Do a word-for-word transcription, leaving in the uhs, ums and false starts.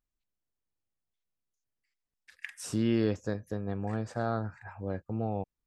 Sí, este, tenemos esa, bueno, como